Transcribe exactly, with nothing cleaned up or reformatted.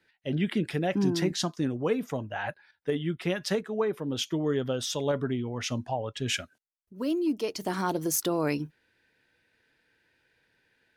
And you can connect mm. and take something away from that that you can't take away from a story of a celebrity or some politician. When you get to the heart of the story,